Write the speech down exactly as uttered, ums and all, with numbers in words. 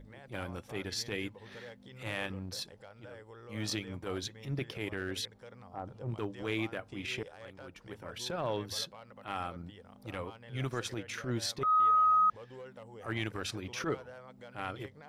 you know, in the theta state, and you know, using those indicators um, in the way that we share language with ourselves, um, you know, universally true states are universally true. Uh, if